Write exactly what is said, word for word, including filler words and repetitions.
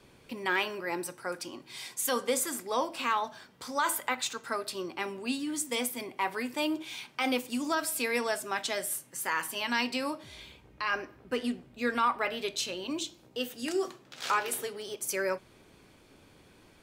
nine grams of protein. So this is low cal plus extra protein, and we use this in everything. And if you love cereal as much as Sassy and I do, um, but you, you're not ready to change, if you, obviously we eat cereal